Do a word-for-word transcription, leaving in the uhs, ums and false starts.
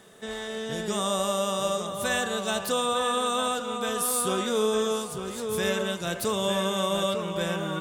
نگاه فرقتون بالسيوف فرقتون